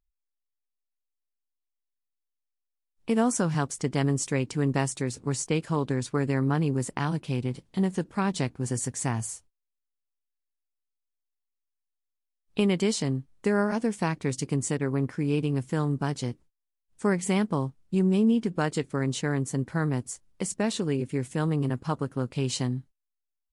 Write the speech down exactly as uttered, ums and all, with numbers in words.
It also helps to demonstrate to investors or stakeholders where their money was allocated and if the project was a success. In addition, there are other factors to consider when creating a film budget. For example, you may need to budget for insurance and permits, especially if you're filming in a public location.